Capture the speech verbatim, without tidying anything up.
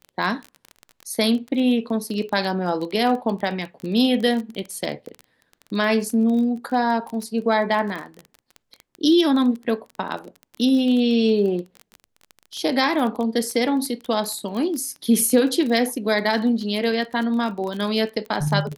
tá? Sempre consegui pagar meu aluguel, comprar minha comida, etcétera. Mas nunca consegui guardar nada. E eu não me preocupava. E chegaram, aconteceram situações que se eu tivesse guardado um dinheiro, eu ia estar numa boa, não ia ter passado